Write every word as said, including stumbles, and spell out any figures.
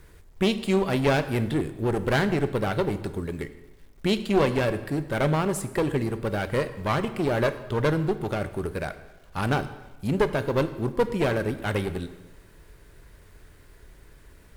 B Q I R என்று ஒரு brand இருப்பதாக வைத்துக் கொள்ளுங்கள். பி கியூ ஐ ஆருக்கு தரமான சிக்கல்கள் இருப்பதாக வாடிக்கையாளர் தொடர்ந்து புகார் கூறுகிறார். ஆனால் இந்த தகவல் உற்பத்தியாளரை அடையவில்லை.